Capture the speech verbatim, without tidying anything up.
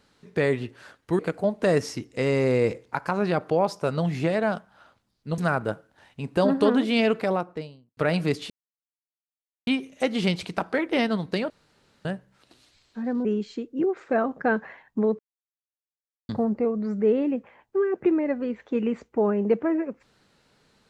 Perde. Porque acontece, é, a casa de aposta não gera não, nada. Então, todo o Uhum. dinheiro que ela tem pra investir é de gente que tá perdendo, não tem outro, né? Cara, muito triste. E o Felca, voltando aos conteúdos dele, não é a primeira vez que ele expõe. Depois